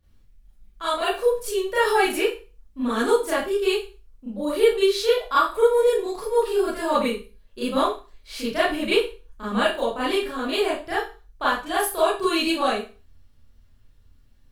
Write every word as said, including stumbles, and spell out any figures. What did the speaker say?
আমার খুব চিন্তা হয় যে মানবজাতিকে বহির্বিশ্বের আক্রমণের মুখোমুখি হতে হবে এবং সেটা ভেবে আমার কপালে ঘামের একটা পাতলা স্তর তৈরি হয়।